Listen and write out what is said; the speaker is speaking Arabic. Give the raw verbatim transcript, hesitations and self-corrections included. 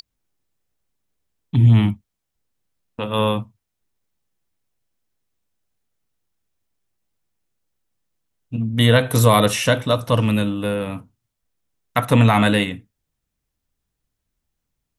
مهم. اه. بيركزوا على الشكل اكتر من ال اكتر من العملية.